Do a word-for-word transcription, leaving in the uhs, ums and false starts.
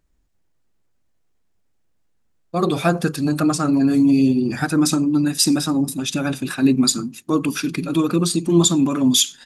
برضه حتة إن أنت مثلا يعني حتى مثلا إن أنا نفسي مثلا مثلا أشتغل في الخليج مثلا برضه في شركة أدوية كده، بس يكون مثلا بره مصر.